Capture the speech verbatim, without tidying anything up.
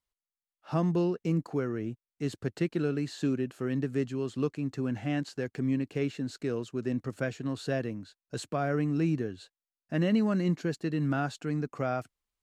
Humble inquiry is particularly suited for individuals looking to enhance their communication skills within professional settings, aspiring leaders, and anyone interested in mastering the craft